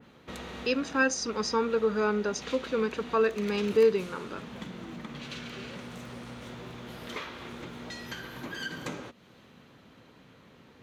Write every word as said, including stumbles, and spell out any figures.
Ebenfalls zum Ensemble gehören das Tokyo Metropolitan Main Building No.